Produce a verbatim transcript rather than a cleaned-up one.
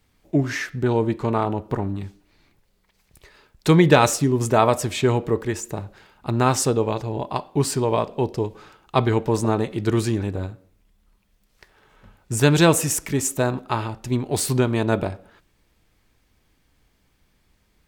už bylo vykonáno pro mě. To mi dá sílu vzdávat se všeho pro Krista a následovat ho a usilovat o to, aby ho poznali i druzí lidé. Zemřel jsi s Kristem a tvým osudem je nebe.